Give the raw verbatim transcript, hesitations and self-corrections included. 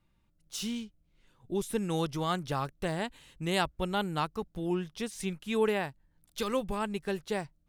छी। उस नौजोआन जागतै ने अपना नक्क पूल च सिनकी ओड़ेआ ऐ। चलो बाह्‌र निकलचै।